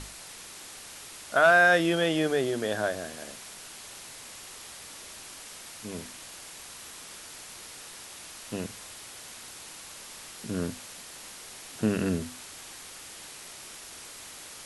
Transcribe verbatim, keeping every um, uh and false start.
ああ、有名、有名、有名。はいはいはい。うん。うん。うん。うん。うん。